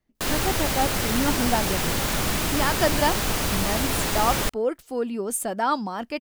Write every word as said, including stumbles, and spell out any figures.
ಸಖತ್ತಾಗಿ ತಿನ್ಯೋ ಹಂಗಾಗ್ಯದ, ಯಾಕಂದ್ರ ನನ್ ಸ್ಟಾಕ್ ಪೋರ್ಟ್‌ಫೋಲಿಯೊ ಸದಾ ಮಾರ್ಕೆಟ್